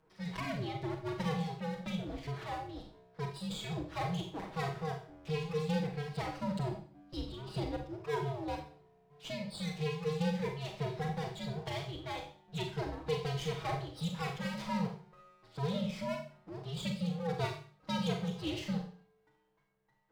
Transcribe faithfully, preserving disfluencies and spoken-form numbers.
二年德国大学中九十毫米和第十五毫米管道后，蜘蛛丝的比较厚度已经显得不够用了，甚至蜘蛛丝可变成短短至五百米内只可能被当时毫米机炮抓透。所以说，无敌世纪末的到底会结束。